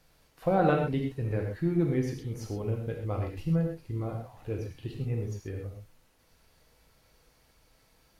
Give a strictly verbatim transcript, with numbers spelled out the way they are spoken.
Feuerland liegt in der kühl-gemäßigten Zone mit maritimem Klima auf der südlichen Hemisphäre.